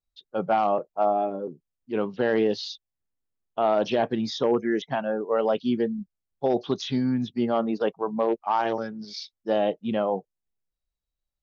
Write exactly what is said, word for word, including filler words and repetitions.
about uh, you know, various uh, Japanese soldiers kind of, or like even whole platoons being on these like remote islands that, you know,